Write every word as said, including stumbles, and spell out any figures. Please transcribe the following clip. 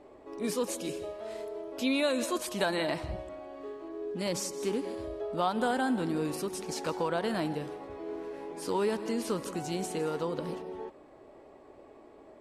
嘘つき。君は嘘つきだね。ねえ、知ってる？ワンダーランドには嘘つきしか来られないんだよ。そうやって嘘をつく人生はどうだい？